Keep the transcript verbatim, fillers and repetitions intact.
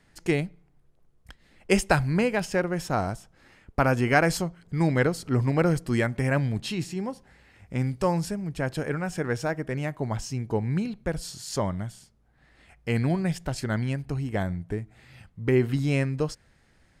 que estas mega cervezadas, para llegar a esos números, los números de estudiantes eran muchísimos. Entonces, muchachos, era una cervezada que tenía como a cinco mil personas en un estacionamiento gigante bebiendo